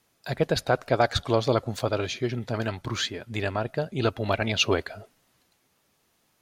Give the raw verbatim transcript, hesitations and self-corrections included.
Aquest estat quedà exclòs de la Confederació juntament amb Prússia, Dinamarca i la Pomerània Sueca.